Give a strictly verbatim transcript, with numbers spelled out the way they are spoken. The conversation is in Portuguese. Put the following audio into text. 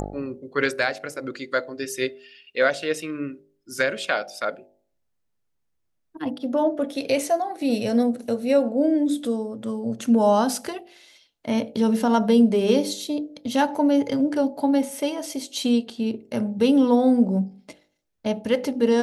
com, com curiosidade pra saber o que vai acontecer. Eu achei, assim, zero chato, sabe? Ai, que bom, porque esse eu não vi. Eu não, eu vi alguns do, do último Oscar. É, já ouvi falar bem deste. Já come, um que eu comecei a assistir, que é bem longo, é preto e branco.